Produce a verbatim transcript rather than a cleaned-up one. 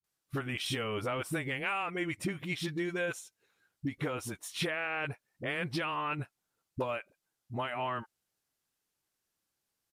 for these shows. I was thinking, ah, maybe Tukey should do this because it's Chad and John, but my arm